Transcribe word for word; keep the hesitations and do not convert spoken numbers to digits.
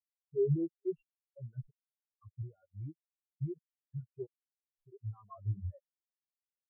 جو آدمی یہ نامعلوم ہے.